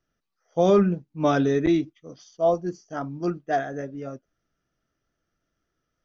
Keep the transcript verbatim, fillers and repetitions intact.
پل مالریک استاد سمبل در ادبیات